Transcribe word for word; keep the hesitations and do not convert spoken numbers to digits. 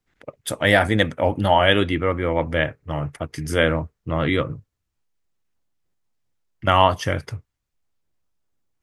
Cioè, e alla fine, oh, no, Elodie proprio, vabbè, no, infatti zero. No, io, no, certo.